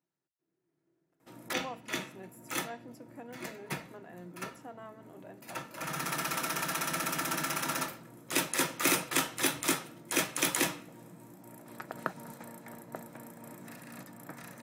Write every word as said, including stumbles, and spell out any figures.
Um auf das Netz zugreifen zu können, benötigt man einen Benutzernamen und ein Passwort.